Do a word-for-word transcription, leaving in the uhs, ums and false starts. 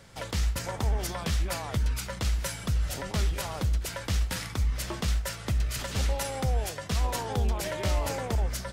Oh my god. Oh my god. Oh, oh my god.